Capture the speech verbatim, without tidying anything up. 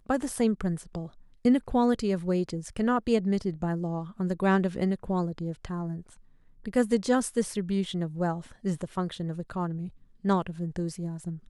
By the same principle, inequality of wages cannot be admitted by law on the ground of inequality of talents, because the just distribution of wealth is the function of economy, not of enthusiasm.